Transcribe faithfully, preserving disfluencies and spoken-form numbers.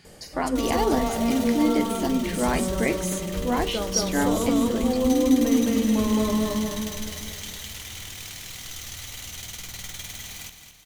From the island included some dried bricks, rush, straw and wood.